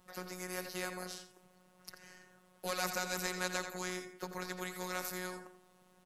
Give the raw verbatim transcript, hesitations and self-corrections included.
αυτό την κυριαρχία μας. Όλα αυτά δεν θέλει να τα ακούει το Πρωθυπουργικό Γραφείο.